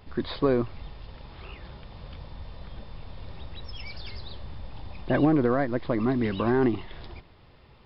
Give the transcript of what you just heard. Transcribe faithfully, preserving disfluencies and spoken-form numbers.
Secret Slough. That one to the right looks like it might be a brownie.